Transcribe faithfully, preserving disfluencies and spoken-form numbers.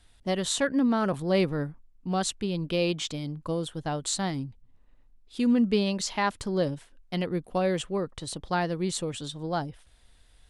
That a certain amount of labor must be engaged in goes without saying. Human beings have to live, and it requires work to supply the resources of life.